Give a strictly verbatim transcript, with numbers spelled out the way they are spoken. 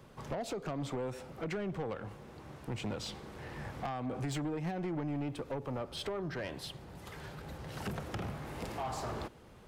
It also comes with a drain puller. Mention this. Um, these are really handy when you need to open up storm drains. Awesome.